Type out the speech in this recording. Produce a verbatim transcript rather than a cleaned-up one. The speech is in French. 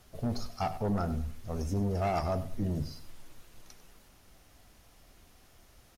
Elle se rencontre à Oman dans les Émirats arabes unis.